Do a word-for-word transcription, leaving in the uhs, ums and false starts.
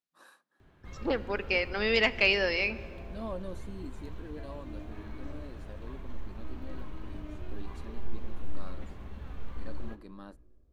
Porque no me hubieras caído bien. No, no, sí, siempre buena onda, pero el tema de desarrollo como que no tenía las proyecciones bien enfocadas. Era como que más